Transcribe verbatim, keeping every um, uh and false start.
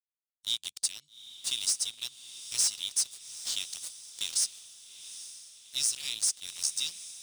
египтян, филистимлян, ассирийцев, хеттов, персов. Израильский раздел